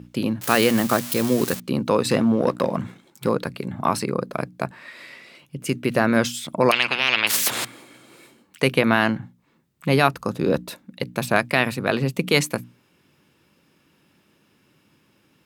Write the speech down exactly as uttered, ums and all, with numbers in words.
korjattiin tai ennen kaikkea muutettiin toiseen muotoon joitakin asioita. Että, että sitten pitää myös olla niin kuin valmis tekemään ne jatkotyöt, että sä kärsivällisesti kestät